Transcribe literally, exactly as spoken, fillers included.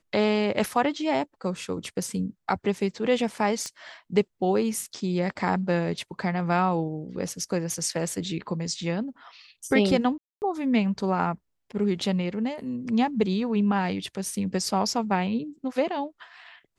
é, é fora de época o show. Tipo assim, a prefeitura já faz depois que acaba, tipo, carnaval, essas coisas, essas festas de começo de ano, porque Sim. não tem movimento lá pro Rio de Janeiro, né? Em abril, em maio, tipo assim, o pessoal só vai no verão.